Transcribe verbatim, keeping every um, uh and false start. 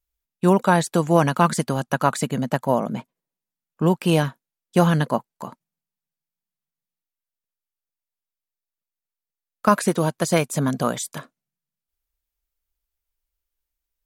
Julkaistu vuonna kaksituhattakaksikymmentäkolme. Lukija Johanna Kokko. kaksituhattaseitsemäntoista.